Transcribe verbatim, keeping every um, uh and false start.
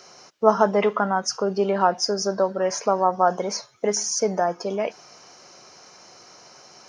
Благодарю канадскую делегацию за добрые слова в адрес Председателя.